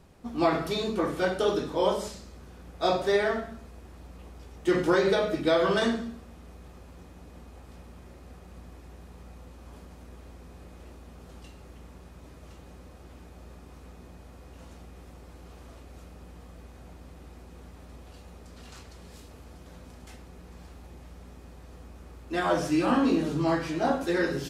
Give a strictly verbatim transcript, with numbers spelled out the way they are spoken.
Martin Perfecto de Cos up there to break up the government? Now, as the army is marching up there, the